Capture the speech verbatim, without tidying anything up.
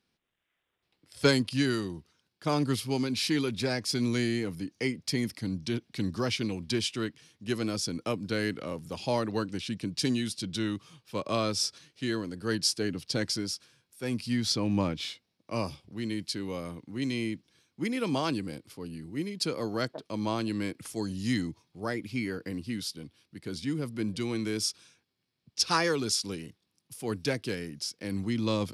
Thank you. Congresswoman Sheila Jackson Lee of the eighteenth Con- Congressional District, giving us an update of the hard work that she continues to do for us here in the great state of Texas. Thank you so much. Oh, we need to, uh, we need, we need a monument for you. We need to erect a monument for you right here in Houston, because you have been doing this tirelessly for decades, and we love